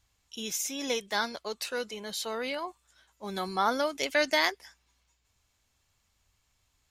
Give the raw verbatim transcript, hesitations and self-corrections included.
¿Y si le dan otro dinosaurio? ¿Uno malo de verdad?